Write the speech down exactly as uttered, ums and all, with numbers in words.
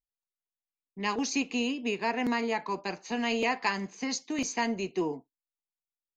Nagusiki bigarren mailako pertsonaiak antzeztu izan ditu.